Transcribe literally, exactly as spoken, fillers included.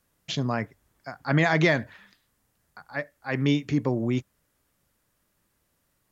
like, I mean, again, I, I meet people weekly